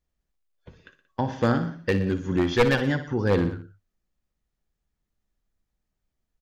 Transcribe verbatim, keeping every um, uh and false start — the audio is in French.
Enfin, elle ne voulait jamais rien pour elle.